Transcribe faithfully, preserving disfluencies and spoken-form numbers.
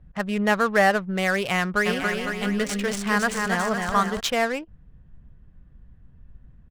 Have you never read of Mary Ambree and Mistress Hannah Snell of Pondicherry?